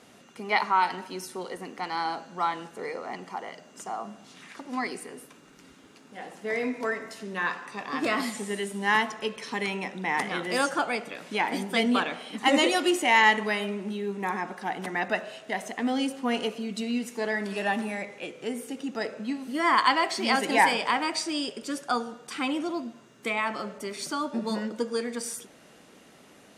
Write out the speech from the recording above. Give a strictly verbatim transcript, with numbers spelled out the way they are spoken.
can get hot and the fuse tool isn't gonna run through and cut it. So a couple more uses. Yeah, it's very important to not cut on yes. this because it is not a cutting mat. No, it is, it'll cut right through. Yeah, it's like butter. You, and then you'll be sad when you now have a cut in your mat. But yes, to Emily's point, if you do use glitter and you get on here, it is sticky. But you yeah, I've actually I was gonna it, yeah. say I've actually just a tiny little dab of dish soap. Mm-hmm. Will the glitter just